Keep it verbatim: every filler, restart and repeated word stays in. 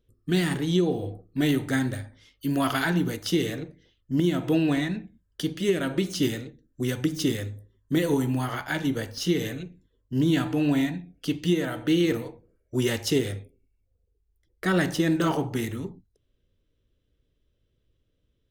me aryo me Uganda i mwaka alip acel mia abongwen ki pyera abicel wi abicel me o i mwaka alip acel mia abongwen ki pyera abiro wi acel. Kala cen dok obedo